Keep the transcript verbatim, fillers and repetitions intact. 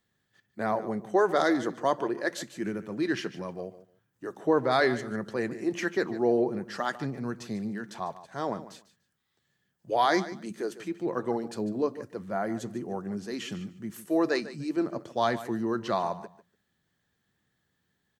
Now, when core values are properly executed at the leadership level, your core values are going to play an intricate role in attracting and retaining your top talent. Why? Because people are going to look at the values of the organization before they even apply for your job.